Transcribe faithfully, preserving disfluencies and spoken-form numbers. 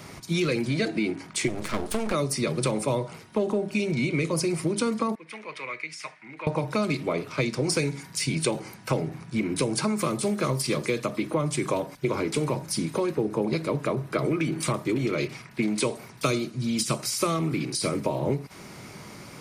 二零二一年全球宗教自由嘅狀況報告建議，美國政府將包括中國在內嘅十五個國家列為系統性、持續同嚴重侵犯宗教自由嘅特別關注國。呢個係中國自該報告一九九九年發表以嚟連續第二十三年上榜。